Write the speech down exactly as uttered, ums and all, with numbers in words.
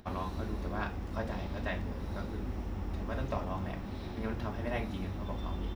ต่อรองเขาดูแต่ว่าเข้าใจเข้าใจผมก็คือถือว่าต้องต่อรองแหละไม่งั้นทำให้ไม่ได้จริงเขาบอกเขา